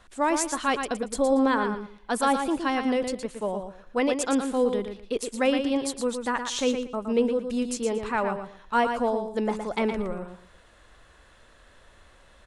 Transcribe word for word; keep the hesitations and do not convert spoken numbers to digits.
Thrice the height of a tall man, as I think I have noted before, when it unfolded, its radiance was that shape of mingled beauty and power I call the Metal Emperor.